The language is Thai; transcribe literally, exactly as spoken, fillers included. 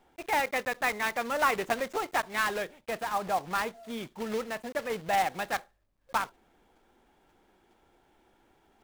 นี่แกแกจะแต่งงานกันเมื่อไหร่เดี๋ยวฉันไปช่วยจัดงานเลยแกจะเอาดอกไม้กี่กุลุตนะฉันจะไปแบกมาจากปัก